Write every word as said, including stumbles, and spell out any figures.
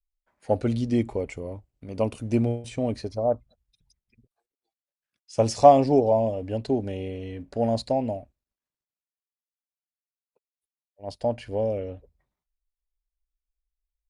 Faut un peu le guider, quoi, tu vois. Mais dans le truc d'émotion, et cetera, ça le sera un jour, hein, bientôt, mais pour l'instant, non. Pour l'instant, tu vois. euh,